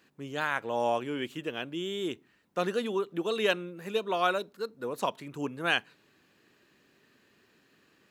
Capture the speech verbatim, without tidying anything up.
ไม่ยากหรอกอยู่อย่าคิดอย่างนั้นดิตอนนี้ก็อยู่อยู่ก็เรียนให้เรียบร้อยแล้วก็เดี๋ยวว่าสอบชิงทุนใช่ไหม